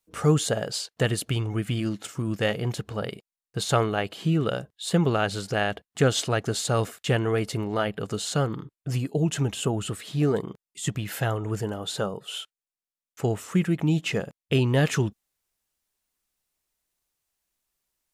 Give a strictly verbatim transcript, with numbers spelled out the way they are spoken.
process that is being revealed through their interplay. The sun-like healer symbolizes that, just like the self-generating light of the sun, the ultimate source of healing is to be found within ourselves. For Friedrich Nietzsche, a natural